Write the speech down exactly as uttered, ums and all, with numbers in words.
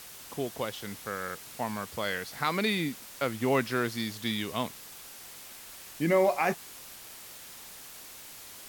cool question for former players. How many of your jerseys do you own? You know, I